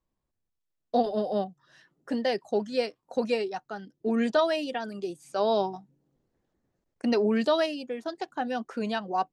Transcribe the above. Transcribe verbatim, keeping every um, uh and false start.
어어어. 근데 거기에 거기에 약간 올 더 웨이라는 게 있어. 근데 올 더 웨이를 선택하면 그냥 와